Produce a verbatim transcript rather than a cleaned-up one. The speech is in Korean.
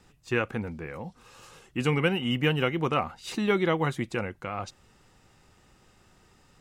제압했는데요. 이 정도면 이변이라기보다 실력이라고 할 수 있지 않을까.